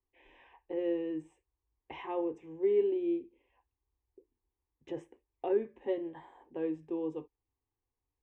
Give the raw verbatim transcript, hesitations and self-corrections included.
is how it's really just open those doors of